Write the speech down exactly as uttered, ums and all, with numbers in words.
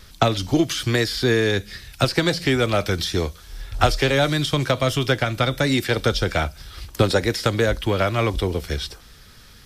als grups més... Eh, els que més criden l'atenció, els que realment són capaços de cantar-te i fer-te aixecar. Doncs aquests també actuaran a l'Oktoberfest.